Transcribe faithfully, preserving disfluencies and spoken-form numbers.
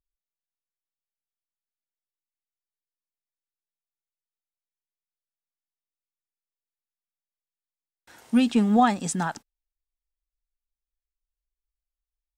Region one is not